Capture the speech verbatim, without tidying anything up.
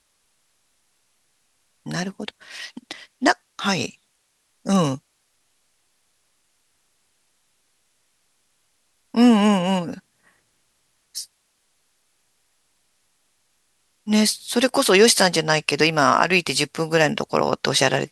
なるほど。な、はい。うん。うんうんうん。ね、それこそよしさんじゃないけど、今歩いてじゅっぷんぐらいのところっておっしゃられ